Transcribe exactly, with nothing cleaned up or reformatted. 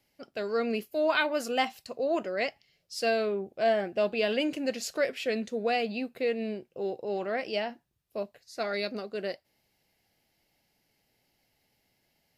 There are only four hours left to order it, so um, there'll be a link in the description to where you can or order it, yeah? Fuck, sorry, I'm not good at